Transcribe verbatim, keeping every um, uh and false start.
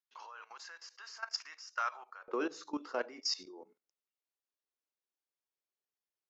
Grólj musec tysac lět staru katolsku tradiciju.